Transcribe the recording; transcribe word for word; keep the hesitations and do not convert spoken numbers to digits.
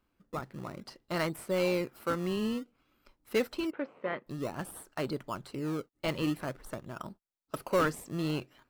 black and white. And I'd say for me, fifteen percent yes, I did want to, and eighty-five percent no. Of course, me